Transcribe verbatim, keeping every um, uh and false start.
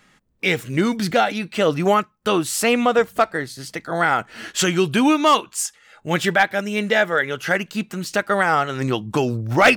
If Noobs Got You Killed, you want those same motherfuckers to stick around. So you'll do emotes once you're back on the Endeavor, and you'll try to keep them stuck around, and then you'll go right